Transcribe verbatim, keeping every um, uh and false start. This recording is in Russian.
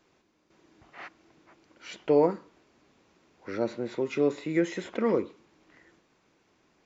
что ужасное случилось с ее сестрой